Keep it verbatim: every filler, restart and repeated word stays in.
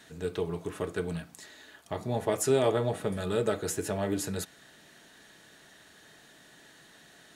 de top, lucruri foarte bune. Acum în față avem o femelă, dacă sunteți amabil să ne